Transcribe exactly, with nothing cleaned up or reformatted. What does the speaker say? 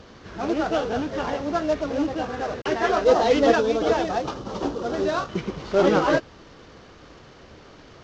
उधर